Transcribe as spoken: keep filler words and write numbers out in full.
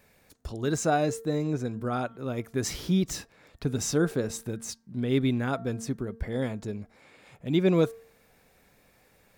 politicized things and brought like this heat to the surface that's maybe not been super apparent. And, and even with